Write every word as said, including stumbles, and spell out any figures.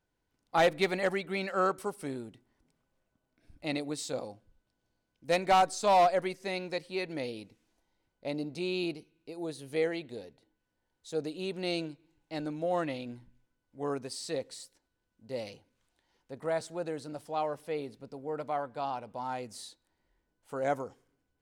I have given every green herb for food." And it was so. Then God saw everything that he had made, and indeed it was very good. So the evening and the morning were the sixth day. The grass withers and the flower fades, but the word of our God abides forever.